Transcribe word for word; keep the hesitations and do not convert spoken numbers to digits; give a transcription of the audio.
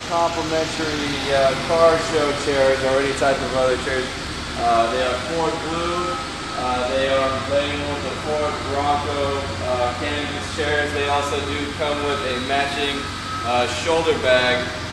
Complimentary uh, car show chairs or any type of other chairs. Uh, they are Ford Blue. Uh, they are labeled the Ford Bronco uh, canvas chairs. They also do come with a matching uh, shoulder bag